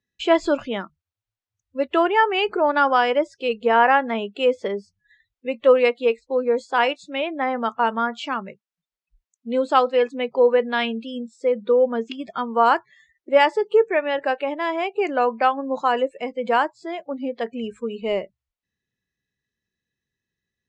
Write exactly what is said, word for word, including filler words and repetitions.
शह सुर्खियाँ। विक्टोरिया में corona virus के ग्यारह नए केसेस। विक्टोरिया की एक्सपोजर साइट्स में नए मकामात शामिल। न्यू साउथ वेल्स में कोविड नाइन्टीन से दो मजीद अमवात। रियासत के प्रीमियर का कहना है कि लॉकडाउन मुखालिफ एहतजाज से उन्हें तकलीफ हुई है।